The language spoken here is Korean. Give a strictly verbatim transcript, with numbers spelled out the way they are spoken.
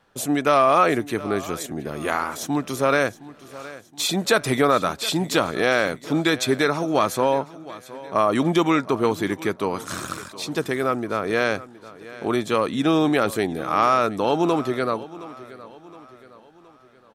좋습니다. 이렇게 보내주셨습니다. 야, 스물두 살에 진짜 대견하다. 진짜. 예, 군대 제대를 하고 와서 아, 용접을 또 배워서 이렇게 또 하, 진짜 대견합니다. 예, 우리 저 이름이 안 써 있네. 아, 너무 너무 대견하고.